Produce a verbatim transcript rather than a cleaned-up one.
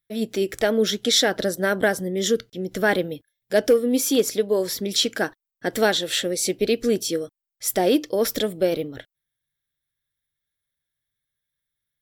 и к тому же кишат разнообразными жуткими тварями, готовыми съесть любого смельчака, отважившегося переплыть его, стоит остров Берримор.